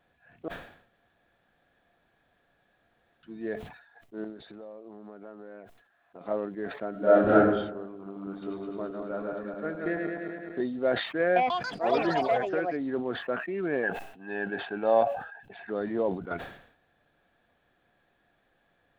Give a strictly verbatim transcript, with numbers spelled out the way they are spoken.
مثلا اومدن به قرار گرفتن در در پیوسته مورد حمایت غیر مستقیم به اصطلاح اسرائیلی ها بودن.